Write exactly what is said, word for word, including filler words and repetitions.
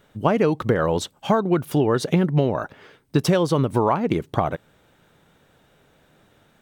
white oak barrels, hardwood floors, and more. Details on the variety of products